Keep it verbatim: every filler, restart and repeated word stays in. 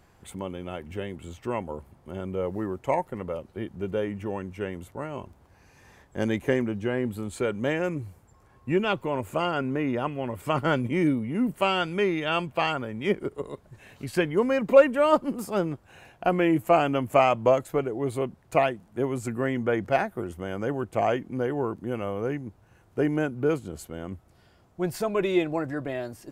It's Monday night, James's drummer, and uh, we were talking about the day he joined James Brown. And he came to James and said, man, you're not going to find me, I'm going to find you. You find me, I'm finding you. He said, you want me to play drums? And I mean, he fined them five bucks, but it was a tight, it was the Green Bay Packers, man. They were tight, and they were, you know, they, they meant business, man. When somebody in one of your bands